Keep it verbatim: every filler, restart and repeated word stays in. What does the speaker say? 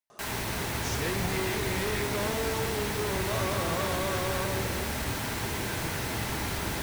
Şehit oldular.